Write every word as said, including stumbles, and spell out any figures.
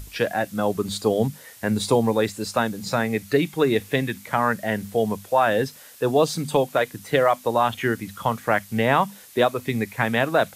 at Melbourne Storm, and the Storm released a statement saying it deeply offended current and former players. There was some talk they could tear up the last year of his contract now. The other thing that came out of that